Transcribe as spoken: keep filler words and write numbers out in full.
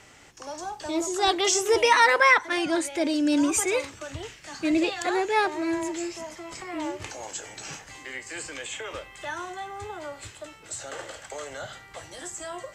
Ben size arkadaşlar size bir araba yapmayı göstereyim en iyisi. Yani bir araba yapmanızı göstereyim. Biriktirirsin eşyalar. Ya ben onu almıştım. Sen oyna. Oynarız yavrum.